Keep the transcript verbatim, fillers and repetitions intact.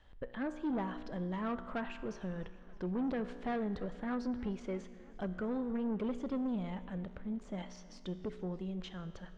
But as he laughed, a loud crash was heard, the window fell into a thousand pieces, a gold ring glittered in the air, and the princess stood before the enchanter.